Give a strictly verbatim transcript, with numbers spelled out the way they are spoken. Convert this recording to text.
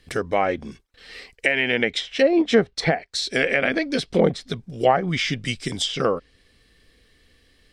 Hunter Biden. And in an exchange of texts, and I think this points to why we should be concerned,